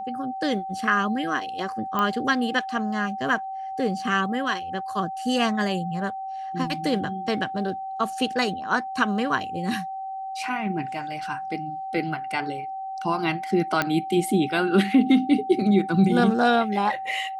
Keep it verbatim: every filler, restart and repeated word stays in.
เป็นคนตื่นเช้าไม่ไหวอะคุณออยทุกวันนี้แบบทำงานก็แบบตื่นเช้าไม่ไหวแบบขอเที่ยงอะไรอย่างเงี้ยแบบอืให้ตื่นแบบเป็นมแบบมนุษย์ออฟฟิศอะไรอย่างเงี้ยอ้อทำไม่ไหวเลยนะใช่เหมือนกันเลยค่ะเป็นเป็นเหมือนกันเลยเพราะงั้นคือตอนนี้ตีสี่ก็เลยยังอยู่ตรงนี้ เริ่มเริ่มแล้ว